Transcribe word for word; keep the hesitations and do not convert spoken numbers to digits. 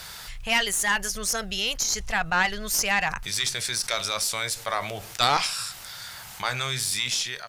realizadas nos ambientes de trabalho no Ceará. Existem fiscalizações para multar, mas não existe a